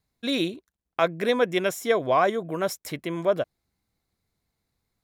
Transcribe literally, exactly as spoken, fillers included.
ओली, अग्रिमदिनस्य वायुगुणस्थितिं वद।